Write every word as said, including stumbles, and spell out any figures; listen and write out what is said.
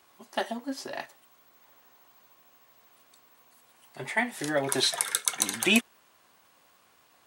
What the hell is that? I'm trying to figure out what this beef